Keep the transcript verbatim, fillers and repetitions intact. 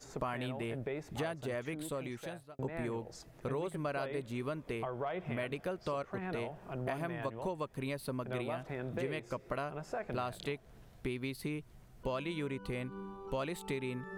ਪਾਣੀ ਦੇ ਜਾਂ ਜੈਵਿਕ ਸੋਲਿਊਸ਼ਨਸ ਦਾ ਉਪਯੋਗ ਰੋਜ਼ਮਰਾ ਦੇ ਜੀਵਨ ਤੇ ਮੈਡੀਕਲ ਤੌਰ ਉੱਤੇ ਅਹਿਮ ਵੱਖੋ ਵੱਖਰੀਆਂ ਸਮੱਗਰੀਆਂ ਜਿਵੇਂ ਕੱਪੜਾ, ਪਲਾਸਟਿਕ, ਪੀ ਵੀ ਸੀ, ਪੋਲੀਯੂਰੀਥੇਨ, ਪੋਲੀਸਟੀਰੀਨ